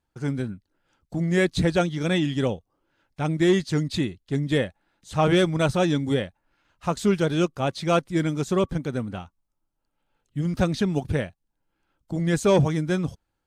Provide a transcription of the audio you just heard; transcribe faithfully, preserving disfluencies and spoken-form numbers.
등등 국내 최장기간의 일기로 당대의 정치, 경제, 사회, 문화사 연구에 학술자료적 가치가 뛰어난 것으로 평가됩니다. 윤탕심 목패, 국내에서 확인된